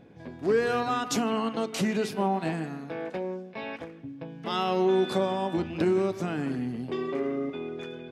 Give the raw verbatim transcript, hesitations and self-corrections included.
Well, I turned the key this morning. My old car wouldn't do a thing.